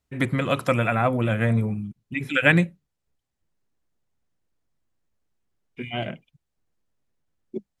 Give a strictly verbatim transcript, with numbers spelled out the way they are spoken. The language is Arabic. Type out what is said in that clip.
بتميل اكتر للالعاب والاغاني وال- ليك في الاغاني؟ لا.